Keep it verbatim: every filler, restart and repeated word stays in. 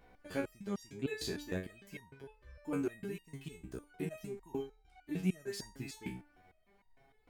ejércitos ingleses de aquel tiempo, cuando Enrique quinto era cinco, el día de San Crispín.